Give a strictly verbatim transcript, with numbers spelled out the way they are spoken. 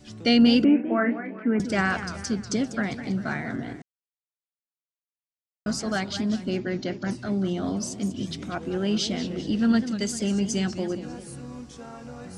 They may be forced to adapt to different environments. Selection to favor different alleles in each population. We even looked at the same example with